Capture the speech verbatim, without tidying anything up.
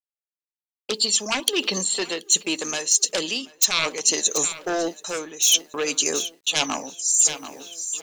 It is widely considered to be the most elite targeted of all Polish radio channels.